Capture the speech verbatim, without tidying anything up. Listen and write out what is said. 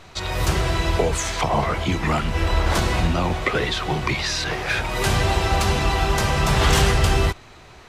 Or far you run, no place will be safe.